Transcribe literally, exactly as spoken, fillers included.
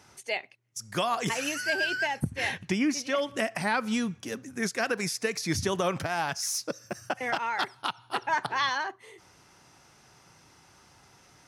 stick. It's gone. I used to hate that stick. Do you Did still you? have you? There's got to be sticks you still don't pass. There are.